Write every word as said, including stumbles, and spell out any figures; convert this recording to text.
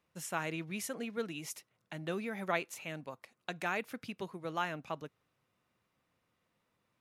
Society recently released a Know Your Rights Handbook, a guide for people who rely on public